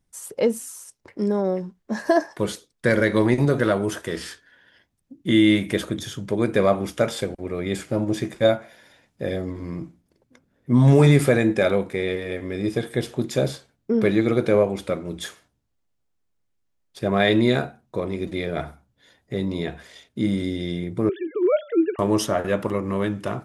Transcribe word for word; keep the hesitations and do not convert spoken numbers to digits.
Es, es- no. Pues te recomiendo que la busques y que escuches un poco y te va a gustar seguro. Y es una música em, muy diferente a lo que me dices que escuchas, pero Mm, yo creo que te va a gustar mucho. Se llama Enya con Y. Enya. Y bueno, famosa ya por los noventa.